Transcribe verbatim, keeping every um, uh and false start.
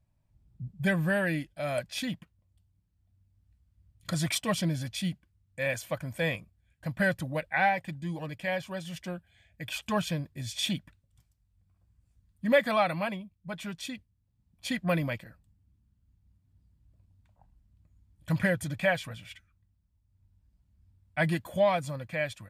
they're very uh, cheap. Because extortion is a cheap ass fucking thing. Compared to what I could do on the cash register, extortion is cheap. You make a lot of money, but you're a cheap, cheap money maker. Compared to the cash register. I get quads on the cash